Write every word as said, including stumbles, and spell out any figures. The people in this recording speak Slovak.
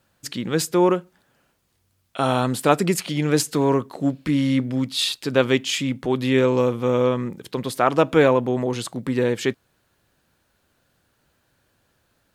investor. Um, strategický investor kúpi buď teda väčší podiel v, v tomto startupe, alebo môže skúpiť aj všetko.